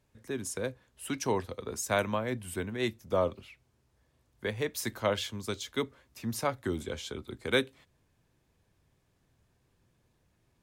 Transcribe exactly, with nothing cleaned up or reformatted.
ise suç ortağı da sermaye düzeni ve iktidardır. Ve hepsi karşımıza çıkıp timsah gözyaşları dökerek